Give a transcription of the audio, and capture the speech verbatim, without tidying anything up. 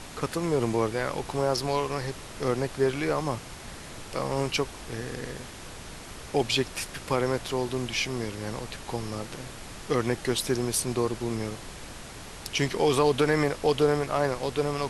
Katılmıyorum bu arada. Yani okuma yazma oranı hep örnek veriliyor ama ben onun çok e, objektif bir parametre olduğunu düşünmüyorum yani o tip konularda. Örnek gösterilmesini doğru bulmuyorum. Çünkü o o dönemin o dönemin aynen o dönemin